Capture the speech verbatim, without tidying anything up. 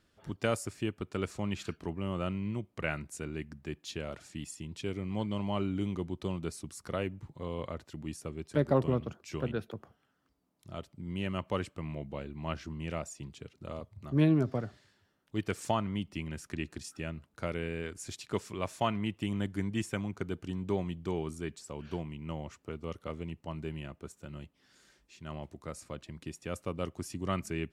putea să fie pe telefon niște probleme, dar nu prea înțeleg de ce ar fi, sincer. În mod normal, lângă butonul de subscribe, ar trebui să aveți pe un calculator, join. Pe desktop. Ar, mie mi-apare și pe mobile, m-aș mira, sincer. Dar, na. Mie nu mi-apare. Uite, Fun Meeting ne scrie Cristian, care, să știi că la Fun Meeting ne gândisem încă de prin două mii douăzeci sau două mii nouăsprezece, doar că a venit pandemia peste noi și ne-am apucat să facem chestia asta, dar cu siguranță e